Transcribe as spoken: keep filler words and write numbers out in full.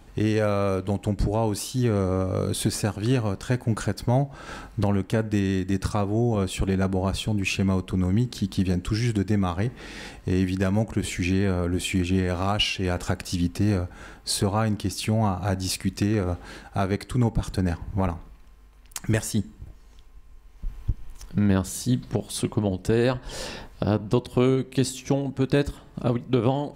et euh, dont on pourra aussi euh, se servir très concrètement dans le cadre des, des travaux sur l'élaboration du schéma autonomie qui, qui viennent tout juste de démarrer. Et évidemment que le sujet, euh, le sujet R H et attractivité euh, sera une question à, à discuter euh, avec tous nos partenaires. Voilà. Merci. Merci pour ce commentaire. Euh, d'autres questions peut-être? Ah oui, devant.